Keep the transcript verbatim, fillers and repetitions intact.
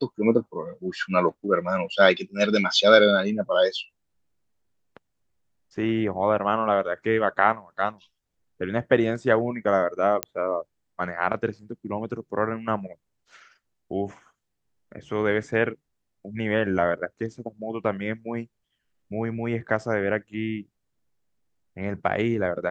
quinientos kilómetros por hora. Uy, una locura, hermano. O sea, hay que tener demasiada adrenalina para eso. Sí, joder, hermano, la verdad que bacano, bacano. Sería una experiencia única, la verdad. O sea, manejar a trescientos kilómetros por hora en una moto. Uf, eso debe ser un nivel. La verdad es que esa moto también es muy, muy, muy escasa de ver aquí en el país. La verdad